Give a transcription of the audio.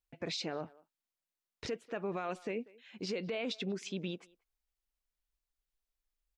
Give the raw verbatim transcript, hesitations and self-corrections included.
pršelo. Představoval si, že déšť musí být